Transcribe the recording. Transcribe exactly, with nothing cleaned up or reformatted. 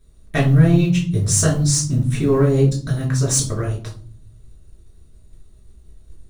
enrage, incense, infuriate, and exasperate.